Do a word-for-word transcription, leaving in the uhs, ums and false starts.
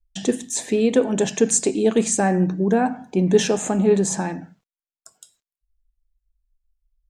Stiftsfehde unterstützte Erich seinen Bruder, den Bischof von Hildesheim.